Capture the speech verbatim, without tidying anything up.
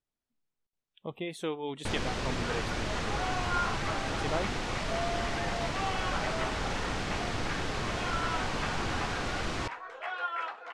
Okay, so we'll just get back on with the rest of it. Say bye.